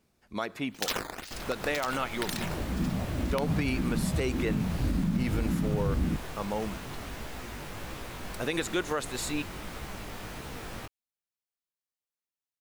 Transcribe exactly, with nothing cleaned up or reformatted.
my people, but they are not your people. Don't be mistaken even for a moment. I think it's good for us to see